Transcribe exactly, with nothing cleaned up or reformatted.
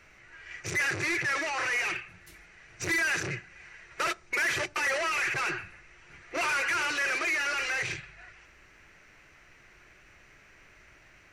siyaasiyiinta ugu horeeyaan siyaasi dad meesha ay u aragtaan waxaan ka hadlayna ma yaalaan meesha